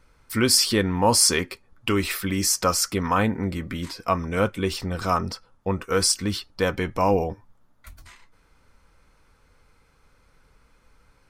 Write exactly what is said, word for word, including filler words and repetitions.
Flüsschen Mossig durchfließt das Gemeindegebiet am nördlichen Rand und östlich der Bebauung.